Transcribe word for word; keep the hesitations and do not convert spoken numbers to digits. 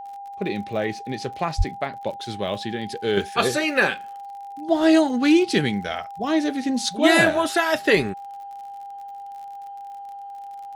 put it in place, and it's a plastic back box as well, so you don't need to earth it. I've seen that. Why aren't we doing that? Why is everything square? Yeah, what's that thing?